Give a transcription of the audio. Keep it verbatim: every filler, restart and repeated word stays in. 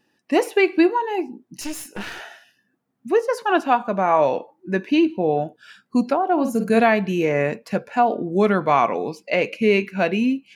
This week we want to just we just want to talk about the people who thought it was a good idea to pelt water bottles at Kid Cudi